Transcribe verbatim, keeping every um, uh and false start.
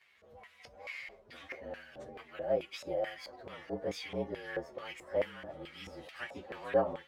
Donc, euh, donc voilà, et puis euh, surtout un gros passionné de sport extrême, avec qui je pratique le roller.